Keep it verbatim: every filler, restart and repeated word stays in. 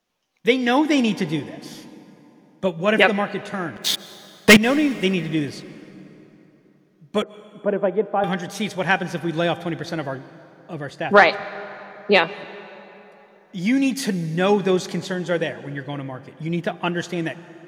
They know they need to do this. But what if yep. the market turns? They know they need to do this. But but if I get five hundred seats, what happens if we lay off twenty percent of our of our staff? Right. Yeah. You need to know those concerns are there when you're going to market. You need to understand that